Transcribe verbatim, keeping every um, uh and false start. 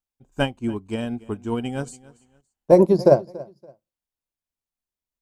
Thank you again for joining us. Thank you, sir.